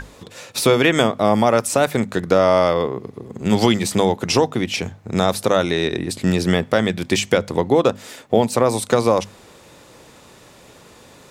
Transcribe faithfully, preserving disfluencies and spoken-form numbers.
В свое время Марат Сафин, когда ну, вынес Новака Джоковича на Австралии, если не изменять память, две тысячи пятого года, он сразу сказал,